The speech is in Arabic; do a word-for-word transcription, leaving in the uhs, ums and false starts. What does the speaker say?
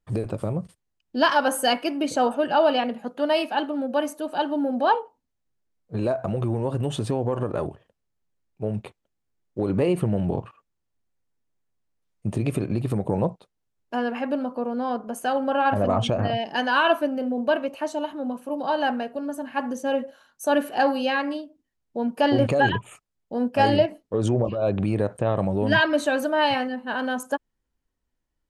داتا، فاهمه؟ لا بس اكيد بيشوحوه الاول، يعني بيحطوه ني في قلب الممبار يستوي في قلب الممبار. لا، ممكن يكون واخد نص سوا بره الاول، ممكن، والباقي في الممبار. انت ليكي في ليكي في المكرونات. انا بحب المكرونات، بس اول مره اعرف انا ان ال- بعشقها. انا اعرف ان الممبار بيتحشى لحمه مفرومه، اه لما يكون مثلا حد صارف صارف قوي يعني، ومكلف بقى، ومكلف. ايوه، ومكلف. عزومه بقى كبيره بتاع رمضان. لا مش عزومه يعني، انا استغرب